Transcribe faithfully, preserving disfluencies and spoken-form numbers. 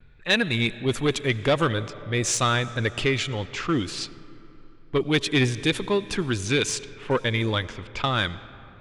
enemy with which a government may sign an occasional truce, but which it is difficult to resist for any length of time.